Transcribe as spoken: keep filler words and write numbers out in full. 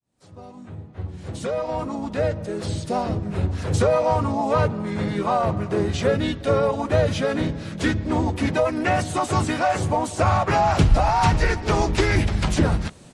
Serons-nous détestables? Serons-nous admirables? Des géniteurs ou des génies? Dites-nous qui donne naissance aux irresponsables. Ah, dites-nous qui tient